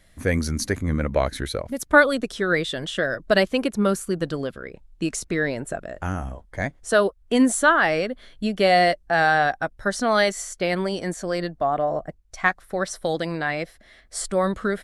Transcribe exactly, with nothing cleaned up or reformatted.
things and sticking them in a box yourself. It's partly the curation, sure, but I think it's mostly the delivery, the experience of it. Oh, okay. So inside, you get uh, a personalized Stanley insulated bottle, a tack force folding knife, stormproof